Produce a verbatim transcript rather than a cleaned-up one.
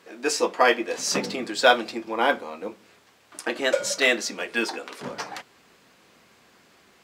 this will probably be the sixteenth or seventeenth one I've gone to. I can't stand to see my disc on the floor.